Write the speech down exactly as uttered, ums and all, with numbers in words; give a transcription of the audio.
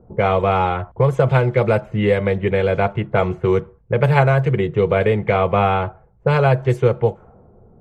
กล่าวว่าความสัมพันธ์กับรัสเซียแม้นอยู่ในระดับที่ต่ำสุดและประธานาธิบดีโจไบเดนกล่าวว่าสหรัฐจะช่วยปก